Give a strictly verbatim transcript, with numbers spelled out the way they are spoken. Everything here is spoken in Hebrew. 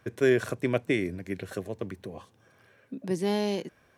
את חתימתי, נגיד, לחברות הביטוח. וזה